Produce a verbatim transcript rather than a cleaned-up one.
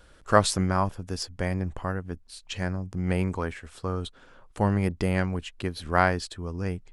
Across the mouth of this abandoned part of its channel, the main glacier flows, forming a dam which gives rise to a lake.